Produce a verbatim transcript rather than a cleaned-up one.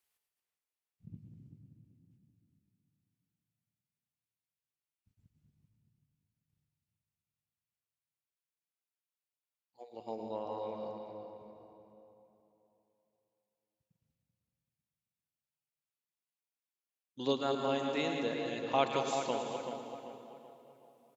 Allah Allah. Blood and Wine değil de Heart of Stone.